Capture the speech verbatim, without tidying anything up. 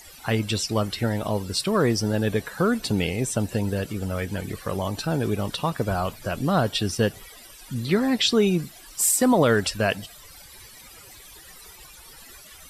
I just loved hearing all of the stories. And then it occurred to me, something that, even though I've known you for a long time, that we don't talk about that much, is that you're actually similar to that.